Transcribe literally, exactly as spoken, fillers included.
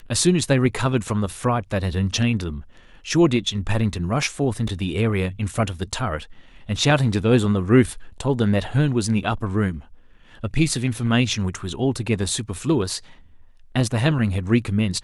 As soon as they recovered from the fright that had enchained them, Shoreditch and Paddington rushed forth into the area in front of the turret, and shouting to those on the roof, told them that Herne was in the upper room, a piece of information which was altogether superfluous, as the hammering had recommenced